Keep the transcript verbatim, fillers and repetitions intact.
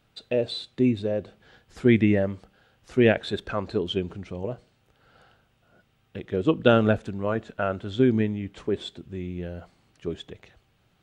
S D Z three D M three axis pan tilt zoom controller. It goes up, down, left and right, and to zoom in you twist the uh, joystick.